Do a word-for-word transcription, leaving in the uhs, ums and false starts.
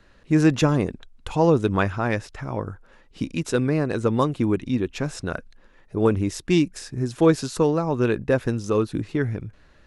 He is a giant, taller than my highest tower. He eats a man as a monkey would eat a chestnut, and when he speaks, his voice is so loud that it deafens those who hear him.